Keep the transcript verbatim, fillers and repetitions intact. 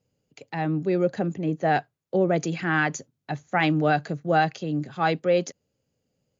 um, we were a company that already had a framework of working hybrid.